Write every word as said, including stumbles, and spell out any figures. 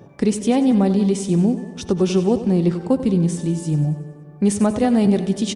Крестьяне молились ему, чтобы животные легко перенесли зиму. Несмотря на энергетическую